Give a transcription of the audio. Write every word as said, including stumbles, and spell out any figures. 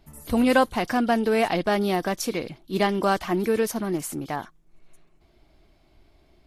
동유럽 발칸반도의 알바니아가 칠 일 이란과 단교를 선언했습니다.